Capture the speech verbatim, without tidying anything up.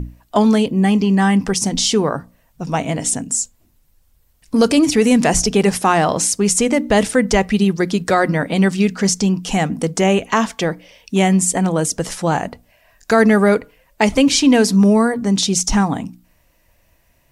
only ninety-nine percent sure of my innocence. Looking through the investigative files, we see that Bedford Deputy Ricky Gardner interviewed Christine Kim the day after Jens and Elizabeth fled. Gardner wrote, "I think she knows more than she's telling."